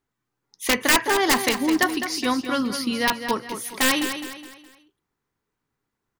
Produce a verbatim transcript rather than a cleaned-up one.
Se trata de la segunda ficción producida por Sky